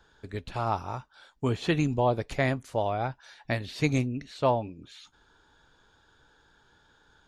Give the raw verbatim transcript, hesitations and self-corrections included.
the guitar were sitting by the campfire and singing songs.